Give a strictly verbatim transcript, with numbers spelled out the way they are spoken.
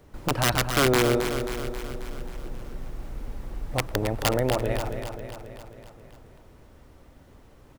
สุดท้ายครับคือรถผมยังผ่อนไม่หมดเลยครับ